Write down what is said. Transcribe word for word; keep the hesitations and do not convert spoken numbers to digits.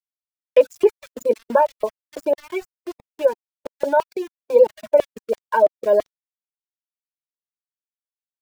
Existen, sin embargo, sociedades y naciones que no se incluye la referencia a otra lengua.